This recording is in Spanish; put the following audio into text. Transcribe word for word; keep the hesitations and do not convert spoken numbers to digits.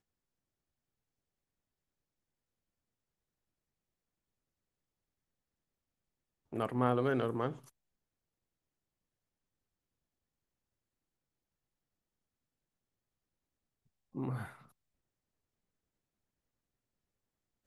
Normal, hombre, normal.